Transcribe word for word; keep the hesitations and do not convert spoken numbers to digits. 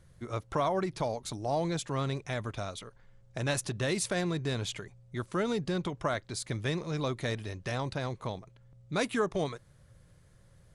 of Priority Talk's longest-running advertiser, and that's Today's Family Dentistry, your friendly dental practice conveniently located in downtown Cullman. Make your appointment.